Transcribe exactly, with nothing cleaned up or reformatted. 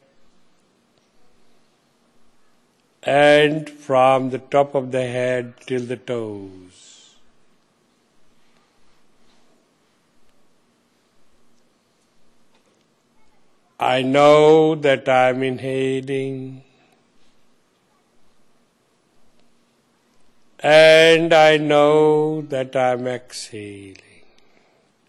and from the top of the head till the toes. I know that I am inhaling, and I know that I am exhaling.